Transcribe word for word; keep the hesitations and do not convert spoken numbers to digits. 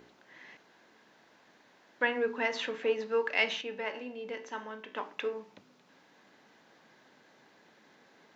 Friend request through Facebook as she badly needed someone to talk to.